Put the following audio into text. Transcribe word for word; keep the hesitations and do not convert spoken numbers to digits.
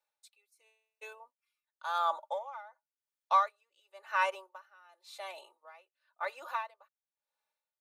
you to? Um, or are you even hiding behind shame, right? Are you hiding behind